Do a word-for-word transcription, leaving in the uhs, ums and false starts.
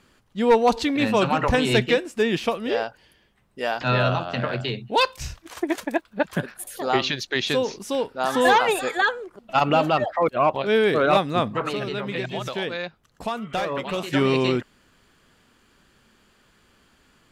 You were watching me and for a good ten seconds, then you shot me? Yeah. Yeah. Uh, yeah. Can drop again. What? Patience, patience. So, so, Lam, so... Lam, Lam, Lam, throw it up. Wait, wait, Lam, Lam. So let me get this straight. Quan died because you